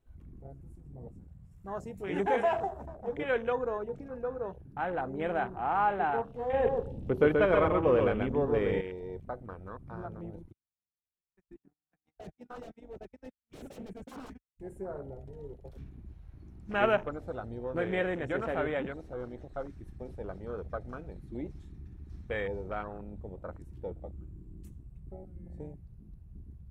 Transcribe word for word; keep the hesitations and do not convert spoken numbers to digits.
Entonces no lo sé. No, sí, pues yo quiero, yo quiero el logro, yo quiero el logro. ¡A la mierda! ¡A la! Pues ahorita agarramos lo del amiibo de Pac-Man, ¿no? Ah, no. Aquí no hay amigos, aquí no hay... ¿Qué sea el amiibo de Pac-Man? Nada. Si pones el amiibo no hay mierda innecesaria. Yo no sabía, yo no sabía, mi hijo Javi, que si pones el amiibo de Pac-Man en Switch, te da un como trajecito de Pac-Man. Sí.